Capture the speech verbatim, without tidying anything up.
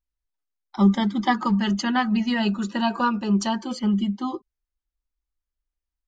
Hautatutako pertsonak bideoa ikusterakoan pentsatu, sentitu